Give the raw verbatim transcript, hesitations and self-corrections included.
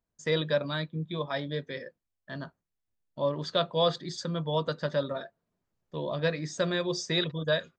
Cell करना है क्योंकि वो हाईवे पे है है ना। और उसका कॉस्ट इस समय बहुत अच्छा चल रहा है। तो अगर इस समय वो सेल हो जाए